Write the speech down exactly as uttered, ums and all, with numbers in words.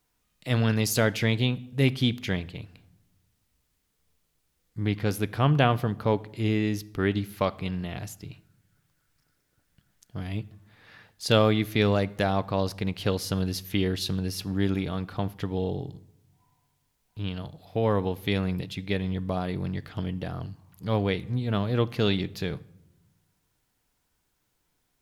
And when they start drinking, they keep drinking. Because the come down from coke is pretty fucking nasty. Right? So you feel like the alcohol is going to kill some of this fear, some of this really uncomfortable, you know, horrible feeling that you get in your body when you're coming down. Oh, wait, you know, it'll kill you too.